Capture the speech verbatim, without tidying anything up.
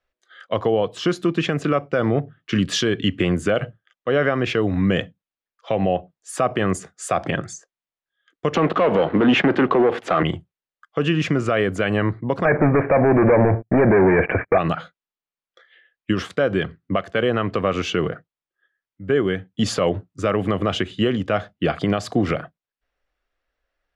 Około trzysta tysięcy lat temu, czyli trzy i pięć zer, pojawiamy się my, Homo sapiens sapiens. Początkowo byliśmy tylko łowcami. Chodziliśmy za jedzeniem, bo knajpy z dostawą do domu nie były jeszcze w planach. Już wtedy bakterie nam towarzyszyły. Były i są zarówno w naszych jelitach, jak i na skórze.